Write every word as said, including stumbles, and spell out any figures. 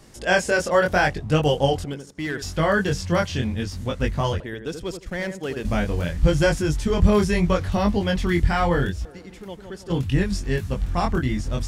S S Artifact Double Ultimate Spear. Star Destruction is what they call it here. This was translated, by the way. Possesses two opposing but complementary powers. The Eternal Crystal gives it the properties of